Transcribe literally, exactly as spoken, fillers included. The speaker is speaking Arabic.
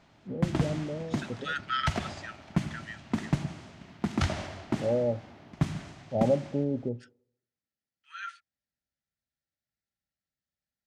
اه وعملت ايه كده؟